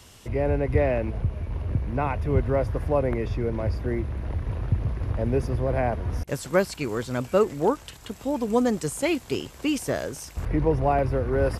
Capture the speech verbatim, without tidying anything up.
Again and again, not to address the flooding issue in my street. And this is what happens. As rescuers in a boat worked to pull the woman to safety, Fee says people's lives are at risk.